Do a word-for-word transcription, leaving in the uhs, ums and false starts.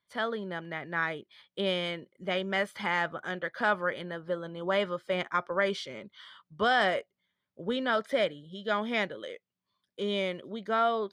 telling them that night, and they must have undercover in the Villanueva fan operation. But we know Teddy, he gonna handle it. And we go